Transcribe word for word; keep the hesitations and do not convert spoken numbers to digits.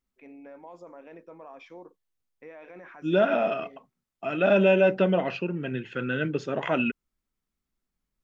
لكن معظم اغاني تامر عاشور هي اغاني حزينه لا يعني. لا لا لا، تامر عاشور من الفنانين بصراحة